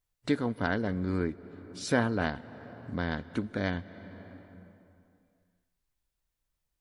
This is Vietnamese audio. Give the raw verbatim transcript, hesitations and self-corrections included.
chứ không phải là người xa lạ mà chúng ta